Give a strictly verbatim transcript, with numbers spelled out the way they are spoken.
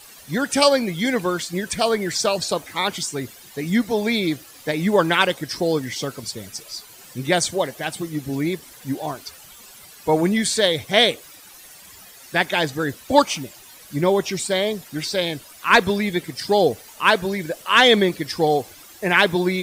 You're telling the universe and you're telling yourself subconsciously that you believe that you are not in control of your circumstances. And guess what? If that's what you believe, you aren't. But when you say, hey, that guy's very fortunate, you know what you're saying? You're saying, I believe in control. I believe that I am in control, and I believe